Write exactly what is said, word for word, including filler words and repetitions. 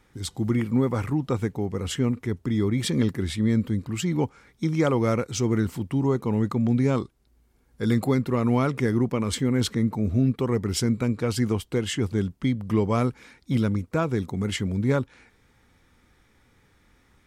descubrir nuevas rutas de cooperación que prioricen el crecimiento inclusivo y dialogar sobre el futuro económico mundial. El encuentro anual, que agrupa naciones que en conjunto representan casi dos tercios del P I B global y la mitad del comercio mundial,